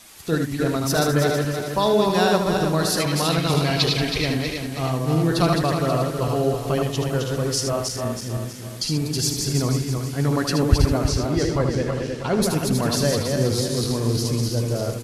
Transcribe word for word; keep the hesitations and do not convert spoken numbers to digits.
thirty p.m. on Saturday. Following that up with the Marseille Monaco match at three p.m. Uh, when we were talking about the, the whole financial fair play stuff, and, and teams just, you know, you know, I know Martino pointed out Sevilla quite a bit. I was thinking Marseille was, was one of those teams that. Uh,